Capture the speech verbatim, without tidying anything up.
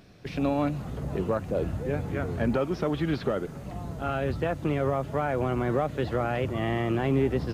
Pushing on. It rocked out. Yeah, yeah. And Douglas, how would you describe it? Uh, it was definitely a rough ride, one of my roughest rides, and I knew this is